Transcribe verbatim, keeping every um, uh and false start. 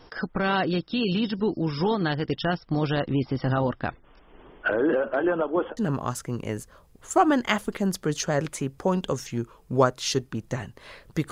пра якія лічбы ўжо на гэты час можа весціся гаворка? I'm asking is, from an African's spirituality point of view, what should be done? Because